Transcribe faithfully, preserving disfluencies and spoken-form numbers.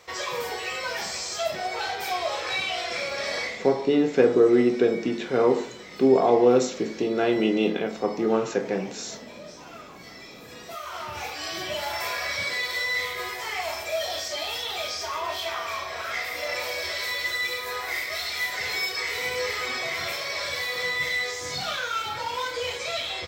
fourteen February twenty twelve, two hours fifty-nine minutes and forty-one seconds.